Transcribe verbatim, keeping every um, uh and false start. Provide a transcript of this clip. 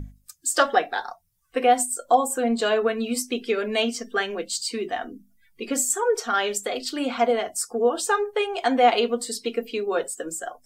Stuff like that. The guests also enjoy when you speak your native language to them, because sometimes they actually had it at school or something and they're able to speak a few words themselves.